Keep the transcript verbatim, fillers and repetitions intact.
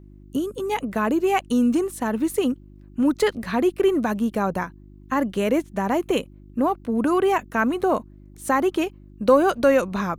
ᱤᱧ ᱤᱧᱟᱹᱜ ᱜᱟᱹᱰᱤ ᱨᱮᱭᱟᱜ ᱤᱧᱡᱤᱱ ᱥᱟᱨᱵᱷᱤᱥᱤᱝ ᱢᱩᱪᱟᱹᱫ ᱜᱷᱟᱹᱲᱤᱠ ᱨᱮᱧ ᱵᱟᱹᱜᱤ ᱠᱟᱣᱫᱟ, ᱟᱨ ᱜᱮᱨᱮᱡ ᱫᱟᱨᱟᱭᱛᱮ ᱱᱚᱶᱟ ᱯᱩᱨᱟᱹᱣ ᱨᱮᱭᱟᱜ ᱠᱟᱹᱢᱤ ᱫᱚ ᱥᱟᱹᱨᱤᱜᱮ ᱫᱚᱭᱚᱜ ᱫᱚᱭᱚᱜ ᱵᱷᱟᱵ ᱾